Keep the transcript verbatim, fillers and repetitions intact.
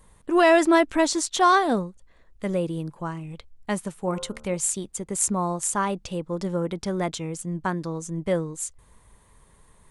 "But where is my precious child?" the lady inquired, as the four took their seats at the small side table devoted to ledgers and bundles and bills.